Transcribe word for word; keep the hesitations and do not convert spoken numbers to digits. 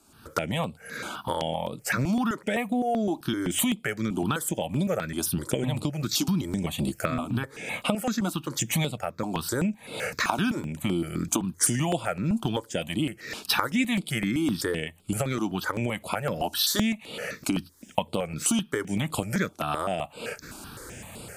다면 어, 장모를 빼고 그 수익 배분을 논할 수가 없는 것 아니겠습니까? 왜냐하면 그분도 지분이 있는 것이니까. 근데 항소심에서 좀 집중해서 봤던 것은 다른 그 좀 주요한 동업자들이 자기들끼리 이제 윤석열 후보 장모의 관여 없이 그 어떤 수익 배분을 건드렸다.